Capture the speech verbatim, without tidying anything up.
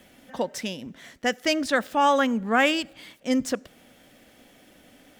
team, that things are falling right into